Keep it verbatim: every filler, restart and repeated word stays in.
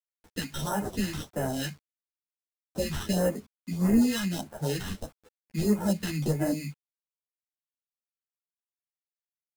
the pastors there, they said, you are not cursed. You have been given